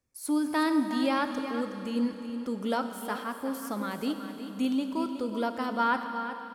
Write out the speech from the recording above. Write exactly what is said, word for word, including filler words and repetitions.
सुल्तान गियाथ उद दिन तुगलक शाहको समाधि दिल्लीको तुगलकाबाद